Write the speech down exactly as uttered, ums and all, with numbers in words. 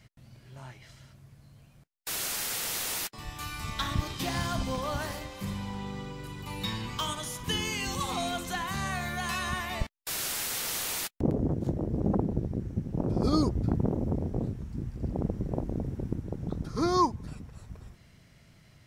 life. I'm a cowboy on a steel horse I ride. Poop. Poop.